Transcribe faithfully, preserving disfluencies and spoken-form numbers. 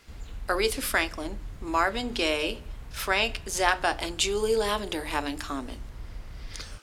Aretha Franklin, Marvin Gaye, Frank Zappa, and Julie Lavender have in common?